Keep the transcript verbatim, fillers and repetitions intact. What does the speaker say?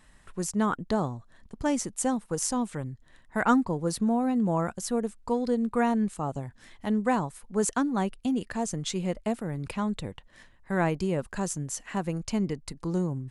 was not dull. The place itself was sovereign. Her uncle was more and more a sort of golden grandfather, and Ralph was unlike any cousin she had ever encountered, her idea of cousins having tended to gloom.